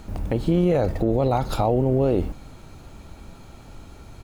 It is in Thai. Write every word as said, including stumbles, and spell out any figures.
ไอ้เหี้ยกูก็รักเขานะเว้ย